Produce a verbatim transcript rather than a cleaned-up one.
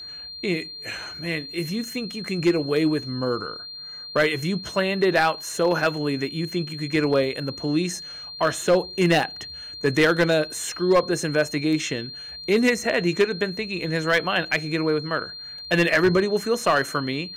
It, man, if you think you can get away with murder, right? If you planned it out so heavily that you think you could get away, and the police are so inept that they're going to screw up this investigation, in his head, he could have been thinking in his right mind, I could get away with murder. And then everybody will feel sorry for me,